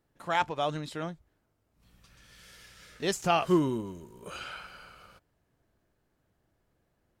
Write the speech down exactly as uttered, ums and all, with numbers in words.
crap of Aljamain Sterling? It's tough. Ooh.